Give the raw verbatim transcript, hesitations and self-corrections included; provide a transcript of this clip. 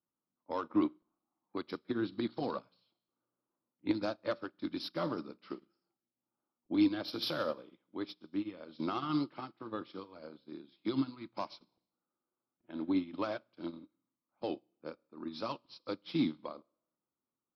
or group which appears before us. In that effort to discover the truth, we necessarily wish to be as non-controversial as is humanly possible, and we let and hope that the results achieved by